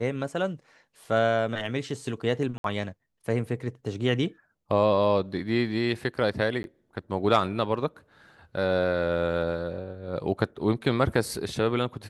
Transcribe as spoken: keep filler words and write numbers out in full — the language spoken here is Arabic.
فاهم مثلا، فما يعملش السلوكيات المعينه. فاهم فكره التشجيع دي؟ اه اه، دي دي دي فكرة اتهيألي كانت موجودة عندنا برضك. آه وكانت، ويمكن مركز الشباب اللي انا كنت